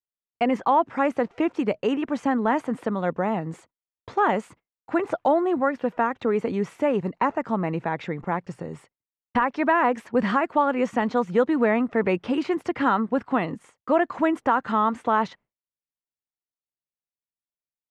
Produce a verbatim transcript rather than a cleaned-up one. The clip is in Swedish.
And is all priced at fifty to eighty percent less than similar brands. Plus, Quince only works with factories that use safe and ethical manufacturing practices. Pack your bags with high-quality essentials you'll be wearing for vacations to come with Quince. Go to quince dot com slash